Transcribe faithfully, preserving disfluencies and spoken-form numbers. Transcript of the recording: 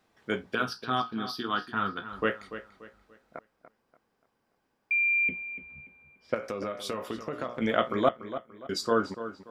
the desktop, and you'll see like kind of the quick, quick, quick, quick. Set those up. So if we click up in the upper left, the storage.